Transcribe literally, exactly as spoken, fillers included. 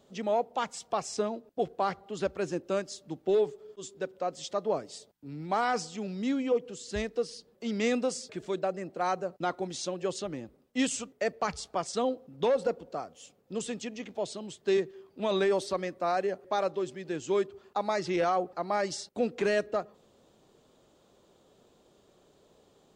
de maior participação por parte dos representantes do povo, os deputados estaduais. Mais de mil e oitocentas emendas que foi dada entrada na Comissão de Orçamento. Isso é participação dos deputados, no sentido de que possamos ter uma lei orçamentária para dois mil e dezoito, a mais real, a mais concreta.